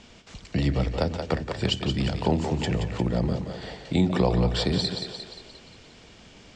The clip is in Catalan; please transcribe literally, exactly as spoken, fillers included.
Llibertat per poder estudiar com funciona el programa inclou l'accés